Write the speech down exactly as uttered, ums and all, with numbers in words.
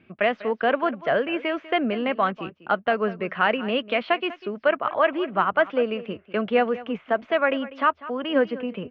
Impress होकर वो जल्दी से उससे मिलने पहुंची। अब तक उस भिखारी ने केशा की सुपर पावर भी वापस ले ली थी, क्योंकि अब उसकी सबसे बड़ी इच्छा पूरी हो चुकी थी।